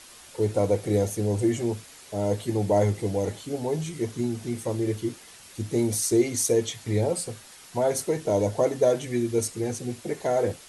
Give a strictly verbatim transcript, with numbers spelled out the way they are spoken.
Coitada da criança. Eu vejo ah, aqui no bairro que eu moro aqui, um monte de. Tem, tem família aqui que tem seis, sete crianças, mas coitada, a qualidade de vida das crianças é muito precária.